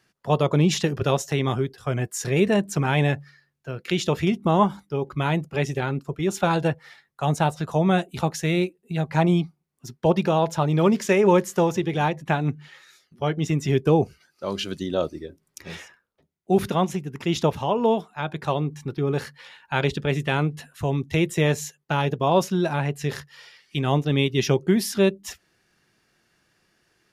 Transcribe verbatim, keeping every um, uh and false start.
Protagonisten über das Thema heute können zu reden. Zum einen der Christoph Hildmann, der Gemeindepräsident von Birsfelden. Ganz herzlich willkommen. Ich habe gesehen, ich habe keine also Bodyguards habe ich noch nicht gesehen, die jetzt hier Sie begleitet haben. Freut mich, sind Sie heute da. Danke für die Einladung. Yes. Auf der anderen Seite der Christoph Haller, auch bekannt natürlich. Er ist der Präsident vom T C S bei der Basel. Er hat sich in anderen Medien schon geäussert.